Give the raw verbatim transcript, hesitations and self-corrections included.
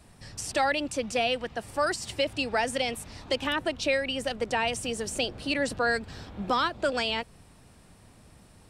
Starting today with the first fifty residents, the Catholic Charities of the Diocese of Saint Petersburg bought the land.